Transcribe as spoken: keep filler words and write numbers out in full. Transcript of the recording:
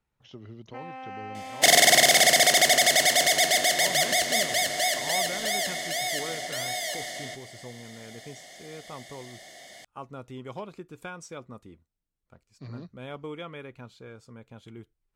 överhuvudtaget till början. Ja. Ja, den är väl kanske lite svårare så här kort in på säsongen. Det finns ett antal alternativ. Jag har ett lite fancy alternativ faktiskt. Mm-hmm. Men, men jag börjar med det kanske som jag kanske lut,